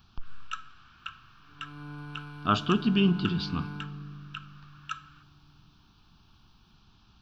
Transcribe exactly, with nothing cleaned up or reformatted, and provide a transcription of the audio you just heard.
А что тебе интересно?